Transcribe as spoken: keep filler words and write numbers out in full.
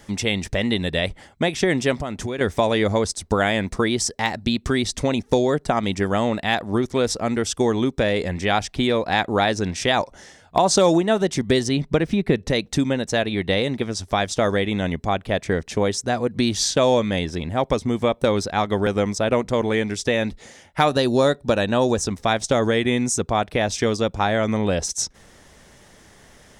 change pending today. Make sure and jump on Twitter. Follow your hosts Brian Priest at B Priest twenty-four, Tommy Jerome at Ruthless underscore Lupe, and Josh Keel at Rise and Shout. Also, we know that you're busy, but if you could take two minutes out of your day and give us a five-star rating on your podcatcher of choice, that would be so amazing. Help us move up those algorithms. I don't totally understand how they work, but I know with some five-star ratings, the podcast shows up higher on the lists.